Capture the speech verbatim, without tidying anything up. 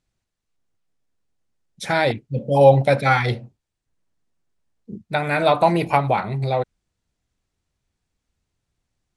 ใช่เปิดโปงกระจายดังนั้นเราต้องมีความหวังเรา